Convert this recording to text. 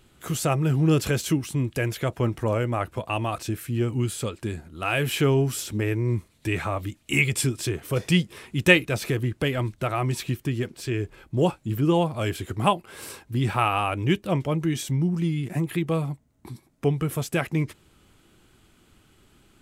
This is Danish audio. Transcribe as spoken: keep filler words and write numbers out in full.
kunne samle et hundrede og tres tusind danskere på en pløjemark på Amager til fire udsolgte liveshows, men det har vi ikke tid til, fordi i dag der skal vi bag om Daramy skifte hjem til mor i Hvidovre og F C København. Vi har nyt om Brøndbys mulige angriber bombeforstærkning.